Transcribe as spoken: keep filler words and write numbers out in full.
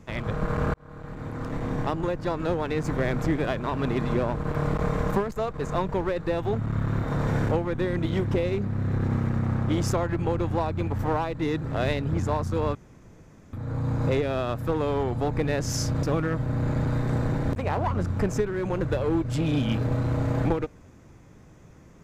And I'm gonna let y'all know on Instagram too that I nominated y'all. First up is Uncle Red Devil over there in the U K. He started motovlogging before I did, uh, and he's also a, a uh, fellow Vulcan S owner. I think I want to consider him one of the O G moto